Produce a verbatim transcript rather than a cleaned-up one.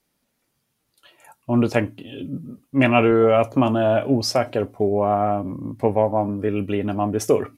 Om du tänker, menar du att man är osäker på, på vad man vill bli när man blir stor?